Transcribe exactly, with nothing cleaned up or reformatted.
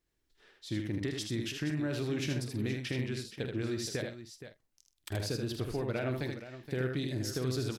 So you can ditch the extreme resolutions and make changes that really stick. I've said this before, but I don't think therapy and stoicism